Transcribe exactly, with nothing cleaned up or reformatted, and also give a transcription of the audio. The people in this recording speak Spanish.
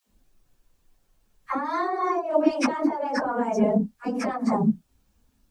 Ay, me encanta de caballo, me encanta.